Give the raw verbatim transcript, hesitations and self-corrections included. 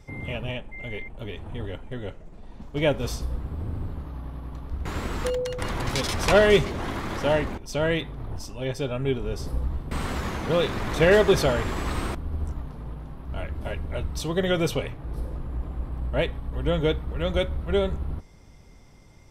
Hang on, hang on. Okay, okay, here we go, here we go. We got this. Sorry! Sorry, sorry. Like I said, I'm new to this. Really, terribly sorry. Alright, alright, alright. So we're gonna go this way. Right? We're doing good. We're doing good. We're doing...